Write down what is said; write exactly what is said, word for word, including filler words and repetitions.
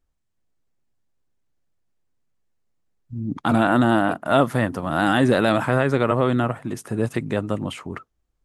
انا انا اه فاهم طبعا. انا عايز، لا، حاجه عايز اجربها قوي، ان أنا اروح الاستادات الجامده المشهوره.